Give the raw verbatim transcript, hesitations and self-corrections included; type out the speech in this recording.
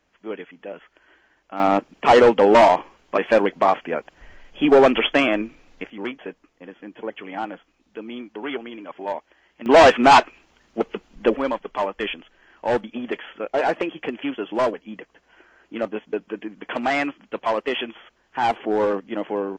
good if he does, uh, titled The Law by Cedric Bastiat. He will understand, if he reads it and is intellectually honest, the mean, the real meaning of law. And law is not with the, the whim of the politicians. All the edicts, uh, I, I think he confuses law with edict. You know, the, the, the, the commands the politicians have for, you know, for